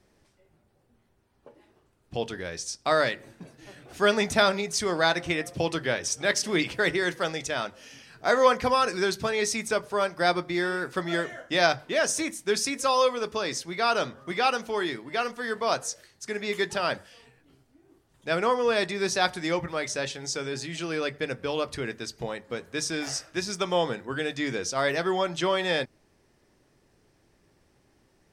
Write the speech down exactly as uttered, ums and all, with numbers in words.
Poltergeists. All right. Friendly Town needs to eradicate its poltergeists. Next week, right here at Friendly Town. Everyone, come on. There's plenty of seats up front. Grab a beer from your... Yeah, yeah, seats. There's seats all over the place. We got them. We got them for you. We got them for your butts. It's going to be a good time. Now, normally I do this after the open mic session, so there's usually like been a build-up to it at this point, but this is this is the moment. We're going to do this. All right, everyone, join in.